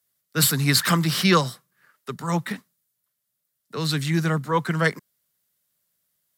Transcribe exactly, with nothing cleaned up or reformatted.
Listen, he has come to heal the broken. Those of you that are broken right now,